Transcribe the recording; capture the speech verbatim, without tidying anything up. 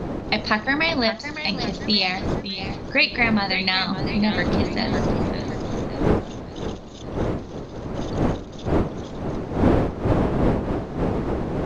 I pucker my lips and kiss the air. Great grandmother now never kisses.